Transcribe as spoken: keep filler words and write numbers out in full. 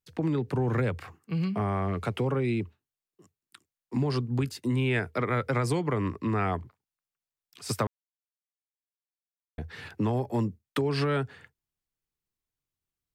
вспомнил про рэп, угу. а, который может быть не р- разобран на составляющие, но он тоже